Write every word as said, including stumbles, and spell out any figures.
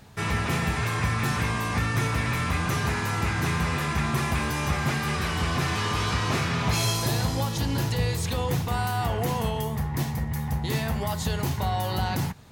Watching the days go by, whoa. Yeah, I'm watching them fall like